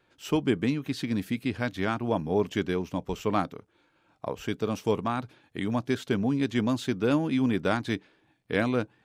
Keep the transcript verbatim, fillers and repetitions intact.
soube bem o que significa irradiar o amor de Deus no apostolado. Ao se transformar em uma testemunha de mansidão e unidade, ela